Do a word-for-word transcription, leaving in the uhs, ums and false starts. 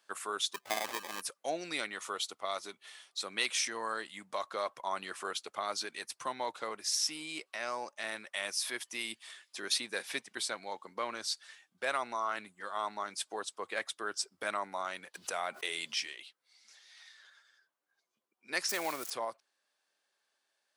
your first deposit, and it's only on your first deposit. So make sure you buck up on your first deposit. It's promo code C L N S fifty to receive that fifty percent welcome bonus. BetOnline, your online sportsbook experts, bet online dot a g. Next thing I wanted to talk